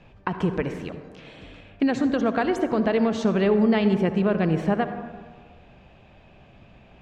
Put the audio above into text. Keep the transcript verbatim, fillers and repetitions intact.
¿A qué precio? En Asuntos Locales te contaremos sobre una iniciativa organizada